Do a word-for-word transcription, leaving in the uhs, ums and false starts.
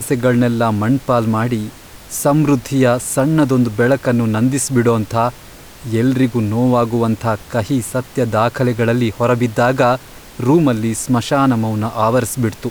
ಆಸೆಗಳ್ನೆಲ್ಲ ಮಣ್ಪಾಲ್ ಮಾಡಿ ಸಮೃದ್ಧಿಯ ಸಣ್ಣದೊಂದು ಬೆಳಕನ್ನು ನಂದಿಸ್ಬಿಡೋಂಥ, ಎಲ್ರಿಗೂ ನೋವಾಗುವಂಥ ಕಹಿ ಸತ್ಯ ದಾಖಲೆಗಳಲ್ಲಿ ಹೊರಬಿದ್ದಾಗ ರೂಮಲ್ಲಿ ಸ್ಮಶಾನ ಮೌನ ಆವರಿಸ್ಬಿಡ್ತು.